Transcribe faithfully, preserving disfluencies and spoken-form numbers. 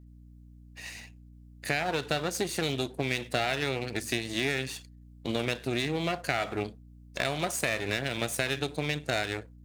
Cara, eu tava assistindo um documentário esses dias. O nome é Turismo Macabro. É uma série, né? É uma série documentário.